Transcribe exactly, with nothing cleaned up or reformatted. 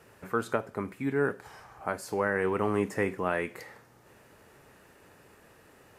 I first got the computer, I swear it would only take like